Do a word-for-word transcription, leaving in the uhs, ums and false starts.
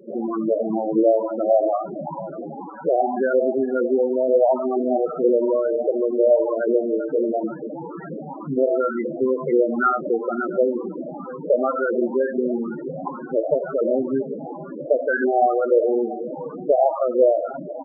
ومن رحمه الله تعالى وعن جابر رضي الله عنه أن رسول الله صلى الله عليه وسلم مر بالسوق والناس كنفين فمر بجد فصف منه فتناوله فأخذ